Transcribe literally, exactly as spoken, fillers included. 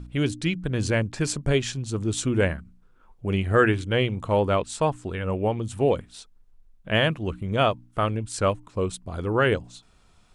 He was deep in his anticipations of the Sudan when he heard his name called out softly in a woman's voice, and, looking up, found himself close by the rails.